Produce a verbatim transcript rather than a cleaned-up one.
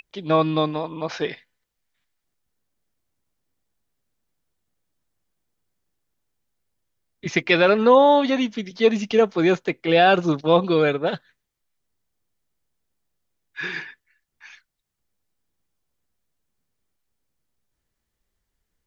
Que No, no, no, no sé. Y se quedaron, no, ya ni, ya ni siquiera podías teclear, supongo, ¿verdad?